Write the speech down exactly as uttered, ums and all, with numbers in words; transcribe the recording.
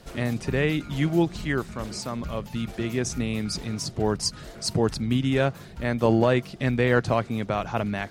And today you will hear from some of the biggest names in sports, sports media, and the like, and they are talking about how to maximize